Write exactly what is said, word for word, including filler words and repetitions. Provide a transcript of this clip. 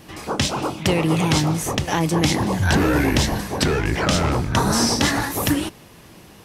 Dirty hands, I demand. Dirty, dirty hands.